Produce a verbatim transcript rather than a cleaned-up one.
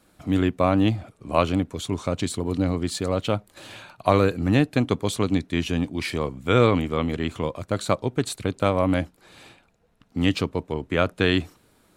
milí páni, vážení poslucháči Slobodného vysielača, ale mne tento posledný týždeň ušiel veľmi, veľmi rýchlo a tak sa opäť stretávame niečo po pol piatej